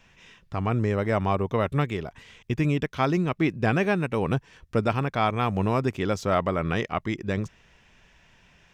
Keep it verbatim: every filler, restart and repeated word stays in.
තමන් මේ වගේ අමාරුවක වැටුණා කියලා. ඉතින් ඊට කලින් අපි දැනගන්නට ඕන ප්‍රධාන කාරණා මොනවද කියලා සොයා බලන්නයි අපි දැන්